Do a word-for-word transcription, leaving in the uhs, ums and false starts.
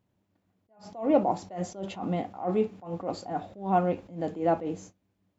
There are stories about Spencer Chapman Ariff Bongso and Ho Rih Hwa in the database